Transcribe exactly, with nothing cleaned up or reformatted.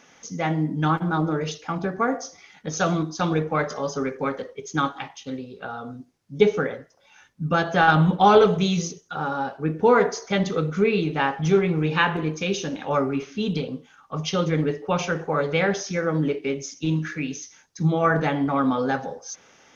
than non-malnourished counterparts. Some some reports also report that it's not actually um, different. But um, all of these uh, reports tend to agree that during rehabilitation or refeeding of children with kwashiorkor, their serum lipids increase to more than normal levels.